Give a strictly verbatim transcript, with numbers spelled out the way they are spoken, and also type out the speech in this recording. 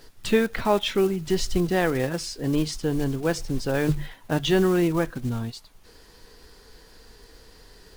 Two culturally distinct areas, an eastern and a western zone, are generally recognized.